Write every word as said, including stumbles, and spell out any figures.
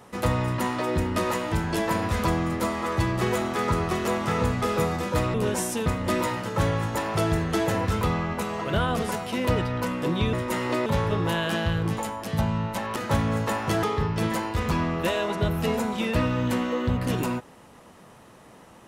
When I was a kid and you Superman, there was nothing you